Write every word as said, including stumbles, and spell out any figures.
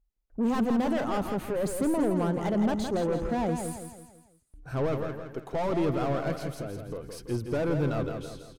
We have another offer for a similar one at a much lower price. However, the quality of our exercise books is better than others.